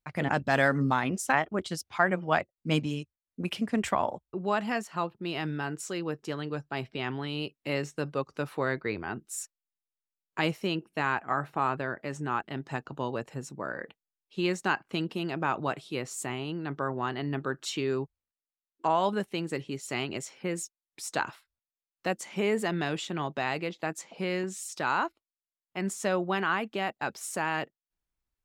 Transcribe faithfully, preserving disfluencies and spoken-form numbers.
in a better mindset, which is part of what maybe we can control. What has helped me immensely with dealing with my family is the book, The Four Agreements. I think that our Father is not impeccable with his word. He is not thinking about what he is saying, number one. And number two, all the things that he's saying is his stuff. That's his emotional baggage. That's his stuff. And so when I get upset